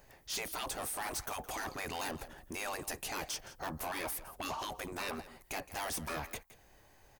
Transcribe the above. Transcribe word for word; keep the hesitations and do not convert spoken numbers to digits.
She felt her friends go partly limp, kneeling to catch her breath while helping them get theirs back.